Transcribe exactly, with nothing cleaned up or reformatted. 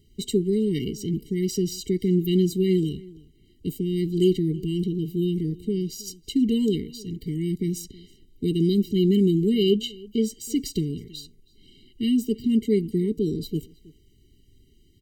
to rise in crisis-stricken Venezuela. A five-liter bottle of water costs two dollars in Caracas, where the monthly minimum wage is six dollars. As the country grapples with